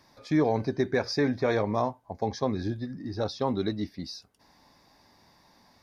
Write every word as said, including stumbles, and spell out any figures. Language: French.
Les toitures ont été percées ultérieurement en fonction des utilisations de l'édifice.